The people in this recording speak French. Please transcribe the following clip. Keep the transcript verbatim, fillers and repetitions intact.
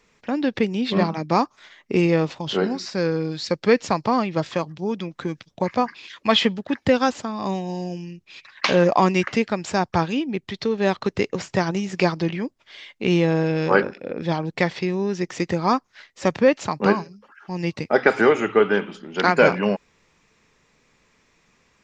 plein de péniches vers Hmm. là-bas. Et euh, franchement, Oui. ça, ça peut être sympa, hein. Il va faire beau, donc euh, pourquoi pas. Moi, je fais beaucoup de terrasses hein, en, euh, en été comme ça à Paris, mais plutôt vers côté Austerlitz, Gare de Lyon, et Oui. euh, vers le Café Rose, et cetera. Ça peut être sympa Oui. hein, en été. Ah, Caféo, je connais parce que Ah j'habitais à bah, Lyon.